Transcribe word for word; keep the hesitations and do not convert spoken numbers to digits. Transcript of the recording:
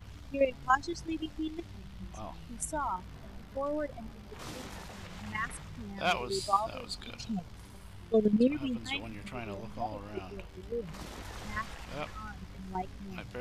Peering cautiously between the curtains, wow. he saw the forward end of the table, a masked man that was that was good. Tank, while the mirror behind when you're trying to look all around. Yep. I